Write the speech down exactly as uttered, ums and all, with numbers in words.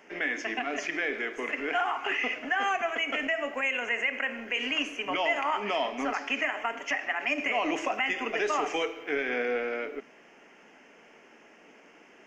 Mesi, ma si vede forse? No, no, non intendevo quello, sei sempre bellissimo, no, però no, insomma, non... chi te l'ha fatto? Cioè, veramente no, lo fa, un bel tour de force. Adesso for, eh...